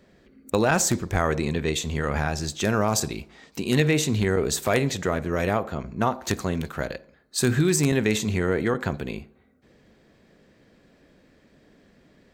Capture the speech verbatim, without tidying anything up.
The last superpower the innovation hero has is generosity. The innovation hero is fighting to drive the right outcome, not to claim the credit. So who is the innovation hero at your company?